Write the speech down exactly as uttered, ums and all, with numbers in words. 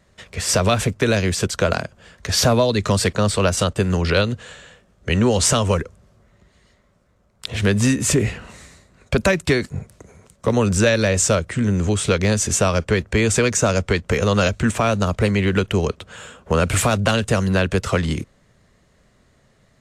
que ça va affecter la réussite scolaire, que ça va avoir des conséquences sur la santé de nos jeunes. Mais nous, on s'en va là. Je me dis, c'est peut-être que, comme on le disait à la S A Q, le nouveau slogan, c'est « ça aurait pu être pire ». C'est vrai que ça aurait pu être pire. On aurait pu le faire dans plein milieu de l'autoroute. On aurait pu le faire dans le terminal pétrolier.